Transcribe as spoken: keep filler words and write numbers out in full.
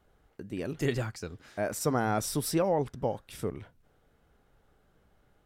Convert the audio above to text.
del. Tredje axel. Eh, som är socialt bakfull.